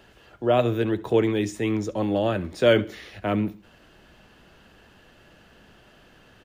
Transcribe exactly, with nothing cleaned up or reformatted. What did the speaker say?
rather than recording these things online. So um,